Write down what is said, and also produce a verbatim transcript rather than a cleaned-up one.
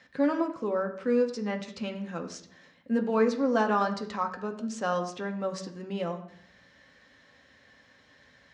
Colonel McClure proved an entertaining host, and the boys were led on to talk about themselves during most of the meal.